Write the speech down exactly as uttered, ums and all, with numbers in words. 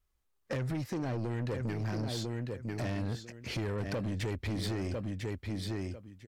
everything I learned at Newhouse and here at W J P Z. W J P Z.